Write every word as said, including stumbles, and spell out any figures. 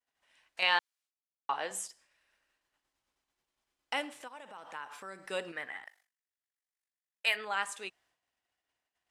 And I paused and thought about that for a good minute. And last week,